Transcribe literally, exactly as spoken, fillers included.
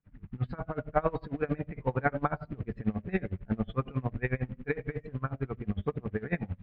nos ha faltado seguramente cobrar más lo que se nos debe. A nosotros nos deben tres veces más de lo que nosotros debemos.